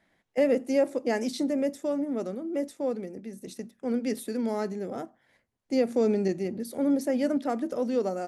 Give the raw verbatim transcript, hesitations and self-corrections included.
Evet, diyafo yani içinde metformin var onun. Metformini bizde işte onun bir sürü muadili var. Diyaformin de diyebiliriz. Onu mesela yarım tablet alıyorlar